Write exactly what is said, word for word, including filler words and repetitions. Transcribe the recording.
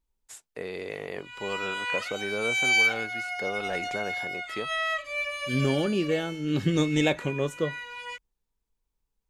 Eh, ¿por casualidad has alguna vez visitado la isla de Janitzio? No, ni idea, no, no, ni la conozco.